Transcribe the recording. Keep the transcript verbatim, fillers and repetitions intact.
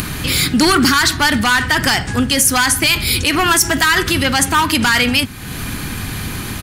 दूरभाष पर वार्ता कर उनके स्वास्थ्य एवं अस्पताल की व्यवस्थाओं के बारे में